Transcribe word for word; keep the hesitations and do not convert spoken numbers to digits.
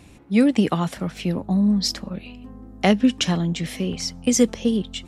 You're the author of your own story. Every challenge you face is a page